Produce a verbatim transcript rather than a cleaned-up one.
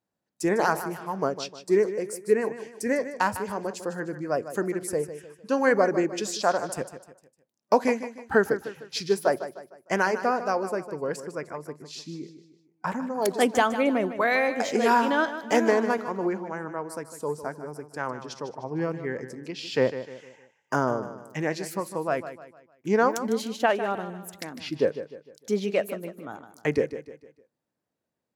Didn't ask me how much. Didn't ex- didn't didn't ask me how much for her to be like, for me to say, don't worry about it, babe. Just shout out and tip. Okay, perfect. She just like, and I thought that was like the worst because like I was like, she, I don't know. I just like downgrading my work. She, yeah. Like, you know? And then like on the way home, I remember I was like so sad because I was like, damn, I just drove all the way out here. I didn't get shit. Um, and I just felt so like, you know. Did she shout you out on Instagram? She did. Did you get something from that? I did.